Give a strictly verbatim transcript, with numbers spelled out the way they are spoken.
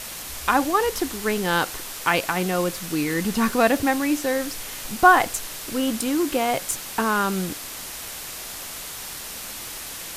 I wanted to bring up, I, I know it's weird to talk about if memory serves, but we do get, um,